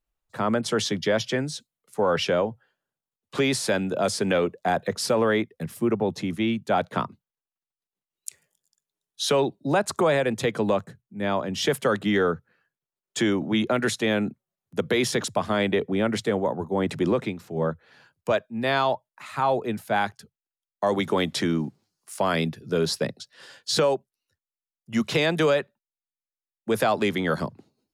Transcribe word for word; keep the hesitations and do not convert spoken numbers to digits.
comments or suggestions for our show, please send us a note at accelerate at foodable t v dot com. So let's go ahead and take a look now and shift our gear to, we understand the basics behind it. We understand what we're going to be looking for. But now, how, in fact, are we going to find those things? So you can do it without leaving your home.